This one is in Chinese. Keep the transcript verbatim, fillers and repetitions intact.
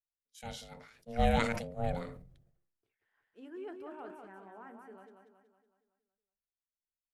确实，一个月还挺贵的。一个月多少钱？我忘记了。